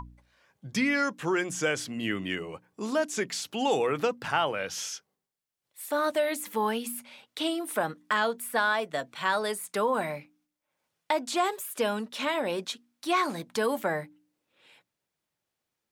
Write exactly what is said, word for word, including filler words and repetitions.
Dear Princess Mew Mew, let's explore the palace. Father's voice came from outside the palace door. A gemstone carriage galloped over.